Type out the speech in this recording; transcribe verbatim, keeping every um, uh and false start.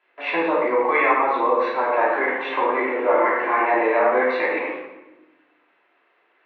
Sections of Yokoyama's works are calculated to slowly develop and define an elaborate setting.